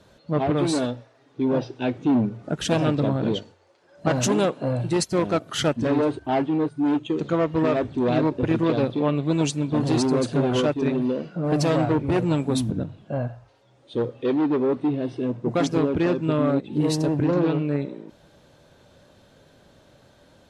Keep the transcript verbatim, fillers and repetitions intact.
Вопрос. Акшананда Махарадж. Арджуна действовал как кшатрия. Такова была его природа. Он вынужден был действовать как кшатрия, хотя он был преданным Господом. У каждого преданного есть определенный